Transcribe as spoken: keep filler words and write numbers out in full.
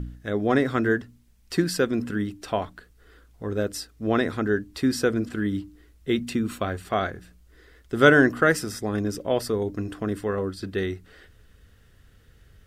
at one eight hundred two seven three talk, or that's one eight hundred two seven three eight two five five. The Veteran Crisis Line is also open twenty-four hours a day.